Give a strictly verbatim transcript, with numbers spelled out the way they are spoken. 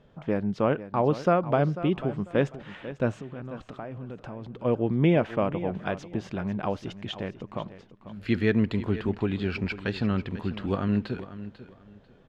werden soll, außer beim Beethovenfest, das sogar noch dreihunderttausend Euro mehr Förderung als bislang in Aussicht gestellt bekommt. Wir werden mit den kulturpolitischen Sprechern und dem Kulturamt